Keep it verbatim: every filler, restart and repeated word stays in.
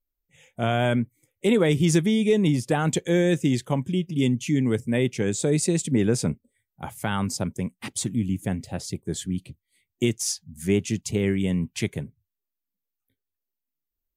Um, anyway, he's a vegan. He's down to earth. He's completely in tune with nature. So he says to me, listen, I found something absolutely fantastic this week. It's vegetarian chicken.